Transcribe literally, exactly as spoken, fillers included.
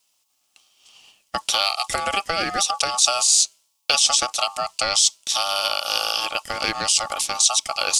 Ok, aquí recordemos entonces esos atributos que recordemos sobre defensas cada vez